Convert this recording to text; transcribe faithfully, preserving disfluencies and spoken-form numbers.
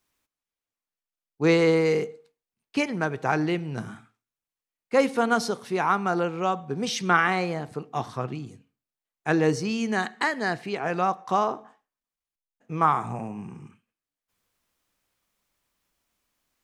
وكلمة بتعلمنا كيف نثق في عمل الرب، مش معايا، في الآخرين الذين أنا في علاقة معهم.